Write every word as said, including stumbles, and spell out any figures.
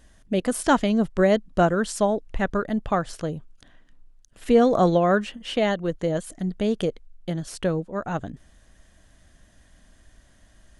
Make a stuffing of bread, butter, salt, pepper, and parsley. Fill a large shad with this and bake it in a stove or oven.